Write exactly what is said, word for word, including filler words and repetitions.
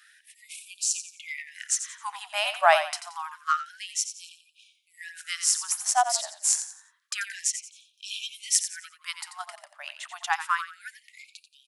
whom he made write to the Lord of La Palisse, whereof this was the substance. Dear cousin, I have this morning been to look at the breach, which I find more than practicable,